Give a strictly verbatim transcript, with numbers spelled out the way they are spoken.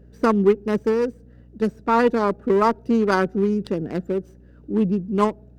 some witnesses, despite our proactive outreach and efforts, we did not